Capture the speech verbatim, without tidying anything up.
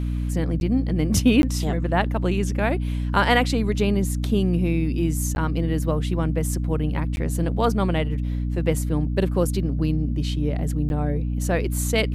accidentally didn't and then did. Yep. Remember that a couple of years ago. Uh, and actually Regina King, who is um, in it as well, she won Best Supporting Actress and it was nominated for Best Film, but of course didn't win this year, as we know. So it's set